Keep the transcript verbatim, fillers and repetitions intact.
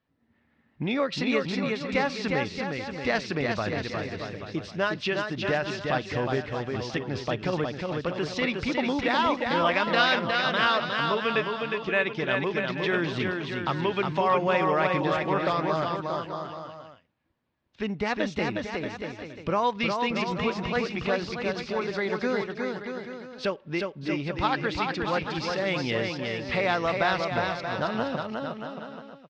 New York City has been decimated, decimated by this virus. It's not just the deaths by COVID, the sickness by COVID, but the city, people moved out. They're like, I'm done, I'm out, I'm moving to Connecticut, I'm moving to Jersey, I'm moving far away where I can just work online. It's been devastating. But all of these things have been put in place because it's for the greater good. So the, the hypocrisy to what he's saying is, hey, I love basketball. No, no, no, no, no.